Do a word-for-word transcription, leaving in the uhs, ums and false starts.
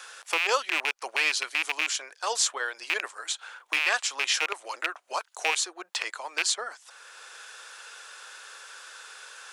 Familiar with the ways of evolution elsewhere in the universe, we naturally should have wondered what course it would take on this Earth.